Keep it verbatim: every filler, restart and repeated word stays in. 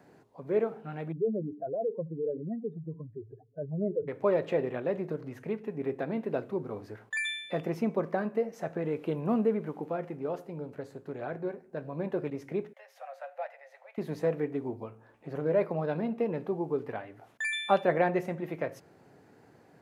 ovvero non hai bisogno di installare o configurare niente sul tuo computer, dal momento che puoi accedere all'editor di script direttamente dal tuo browser. È altresì importante sapere che non devi preoccuparti di hosting o infrastrutture hardware, dal momento che gli script sono salvati ed eseguiti sui server di Google. Li troverai comodamente nel tuo Google Drive. Altra grande semplificazione.